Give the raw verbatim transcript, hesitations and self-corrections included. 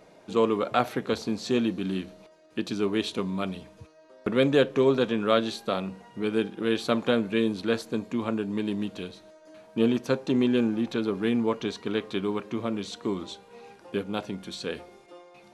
all over Africa sincerely believe it is a waste of money. But when they are told that in Rajasthan, where, there, where it sometimes rains less than two hundred millimeters, nearly thirty million liters of rainwater is collected over two hundred schools, they have nothing to say.